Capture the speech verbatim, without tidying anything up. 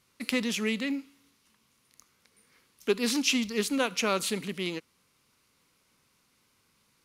the kid is reading. But isn't she, isn't that child simply being